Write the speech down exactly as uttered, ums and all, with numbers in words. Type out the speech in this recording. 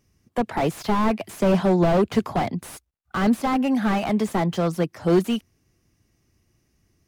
the price tag, say hello to Quince. I'm snagging high-end essentials like cozy